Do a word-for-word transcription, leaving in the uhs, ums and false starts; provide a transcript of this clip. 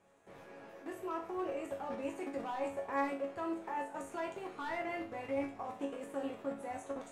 This smartphone is a basic device and it comes as a slightly higher end variant of the Acer Liquid Zest, which